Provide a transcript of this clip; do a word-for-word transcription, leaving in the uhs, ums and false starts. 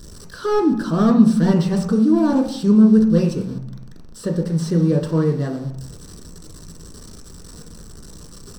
Come, come, Francesco, you are out of humour with waiting, said the conciliatory Nello.